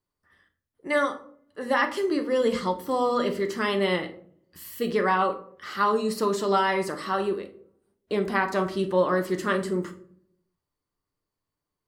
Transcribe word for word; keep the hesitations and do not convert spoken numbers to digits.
Now, that can be really helpful if you're trying to figure out how you socialize or how you impact on people, or if you're trying to improve